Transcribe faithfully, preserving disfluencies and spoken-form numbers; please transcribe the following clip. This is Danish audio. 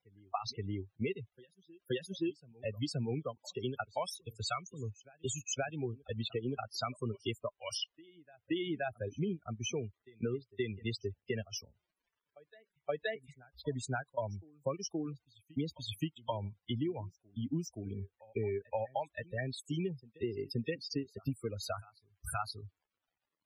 bare skal leve med det. For jeg synes ikke, at vi som ungdom skal indrette os efter samfundet. Jeg synes tværtimod, at vi skal indrette samfundet efter os. Det er i hvert fald min ambition med den næste generation. Og i dag skal vi snakke om folkeskolen, mere specifikt om elever i udskolingen, øh, og om, at der er en stigende øh, tendens til, at de føler sig presset.